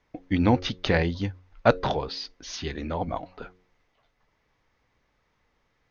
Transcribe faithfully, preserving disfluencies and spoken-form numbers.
Une antiquaille atroce si elle est normande.